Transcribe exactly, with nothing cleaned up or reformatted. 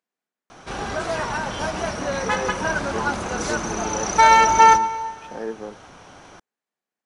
مش عارف انا.